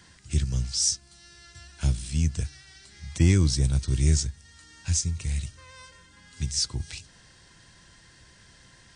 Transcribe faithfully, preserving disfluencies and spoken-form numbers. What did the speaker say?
Irmãos, a vida, Deus e a natureza assim querem. Me desculpe.